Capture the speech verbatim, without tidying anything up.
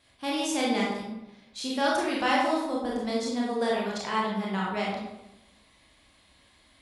Hetty said nothing. She felt a revival of hope at the mention of a letter which Adam had not read.